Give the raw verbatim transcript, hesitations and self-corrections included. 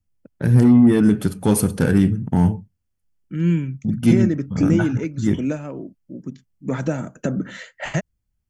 هي اللي بتتكاثر تقريبا، اه. امم هي بتجيب اللي بتلي آه، لحمة الايجز كتير. كلها و- وبت- لوحدها. طب